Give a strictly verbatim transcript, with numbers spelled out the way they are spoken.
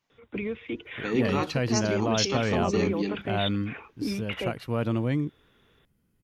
Prüfung. Yeah, you've chosen a live poem album. Um, is uh, Tracks Word on a Wing.